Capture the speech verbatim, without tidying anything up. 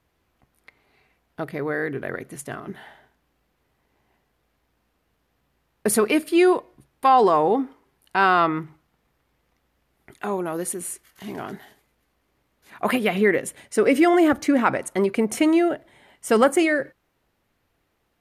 Okay, where did I write this down? So if you follow, um, oh no, this is, hang on. Okay, yeah, here it is. So if you only have two habits and you continue, so let's say you're,